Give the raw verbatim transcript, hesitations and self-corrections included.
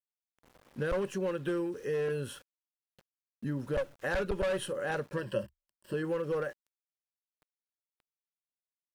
Now what you want to do is you've got add a device or add a printer. So you want to go to